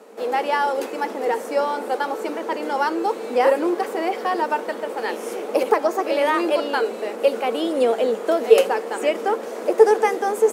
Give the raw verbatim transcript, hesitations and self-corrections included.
Maquinaria última generación, tratamos siempre de estar innovando, ¿ya? Pero nunca se deja la parte artesanal. Esta cosa que le da el, el cariño, el toque, ¿cierto? Esta torta entonces